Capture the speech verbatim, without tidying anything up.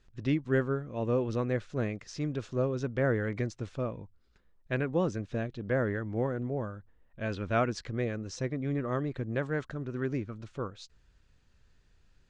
The deep river, although it was on their flank, seemed to flow as a barrier against the foe. And it was, in fact, a barrier more and more, as without its command the Second Union Army could never have come to the relief of the First.